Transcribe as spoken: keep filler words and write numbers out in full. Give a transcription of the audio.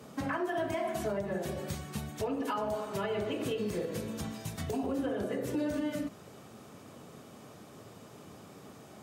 Andere Werkzeuge und auch neue Blickwinkel, um unsere Sitzmöbel